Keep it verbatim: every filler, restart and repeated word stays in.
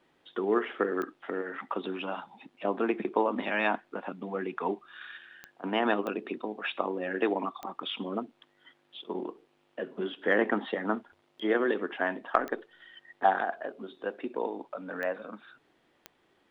stores for for because there was a elderly people in the area that had nowhere to go, and them elderly people were still there at one o'clock this morning. So it was very concerning. Whoever they were trying to target, uh, it was the people and the residents